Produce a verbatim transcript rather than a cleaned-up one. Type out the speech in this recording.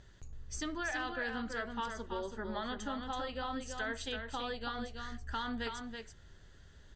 Simpler, Simpler algorithms, algorithms are possible, are possible for monotone, monotone polygons, star-shaped polygons, polygons, convex, convex